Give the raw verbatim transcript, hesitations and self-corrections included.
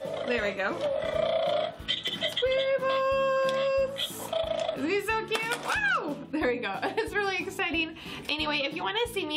There we go. Squibbles! He's so cute. Wow! There we go. It's really exciting. Anyway, if you want to see me